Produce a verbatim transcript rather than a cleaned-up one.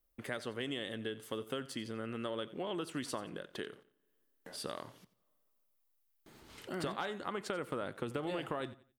Castlevania ended for the third season, and then they were like, well, let's re-sign that too. So, All so right. I, I'm excited for that because Devil yeah. May Cry